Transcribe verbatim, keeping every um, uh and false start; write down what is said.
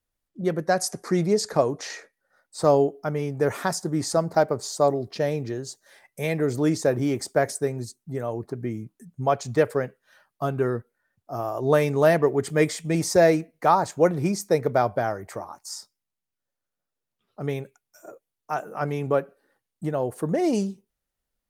Yeah, but that's the previous coach. So, I mean, there has to be some type of subtle changes. Anders Lee said he expects things, you know, to be much different under uh, Lane Lambert, which makes me say, gosh, what did he think about Barry Trotz? I mean, I, I mean, but, you know, for me,